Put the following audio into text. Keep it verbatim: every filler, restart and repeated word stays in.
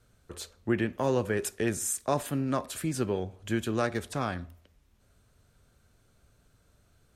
Reading all of it is often not feasible due to lack of time.